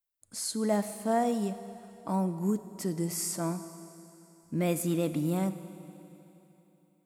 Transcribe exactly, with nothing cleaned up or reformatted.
Sous la feuille, en gouttes de sang, mais il est bien